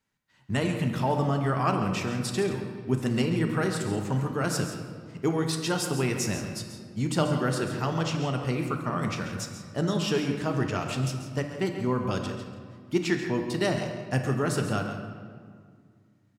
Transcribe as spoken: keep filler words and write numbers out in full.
Now you can call them on your auto insurance too with the Name Your Price tool from Progressive. It works just the way it sounds. You tell Progressive how much you want to pay for car insurance, and they'll show you coverage options that fit your budget. Get your quote today at progressive dot com.